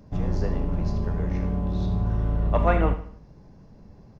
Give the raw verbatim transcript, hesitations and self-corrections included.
and increased provisions. A final